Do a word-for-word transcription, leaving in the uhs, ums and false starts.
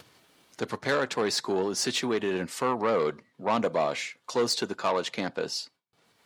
The preparatory school is situated in Fir Road, Rondebosch, close to the college campus.